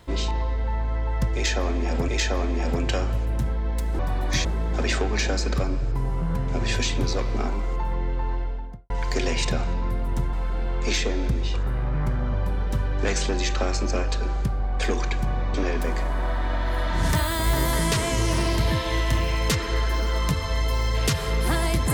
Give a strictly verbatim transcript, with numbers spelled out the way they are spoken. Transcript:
Ich, ich schaue mir herunter, ich schaue mir herunter. Habe ich Vogelscheiße dran? Habe ich verschiedene Socken an? Gelächter. Ich schäme mich. Wechsle die Straßenseite. Flucht. Schnell weg.